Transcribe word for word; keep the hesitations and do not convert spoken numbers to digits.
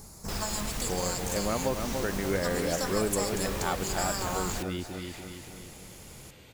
And when I'm looking for a new area, I'm really looking at habitat diversity.